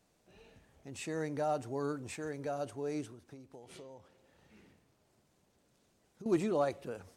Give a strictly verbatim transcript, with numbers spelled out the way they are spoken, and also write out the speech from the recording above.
and sharing God's Word and sharing God's ways with people. So, who would you like to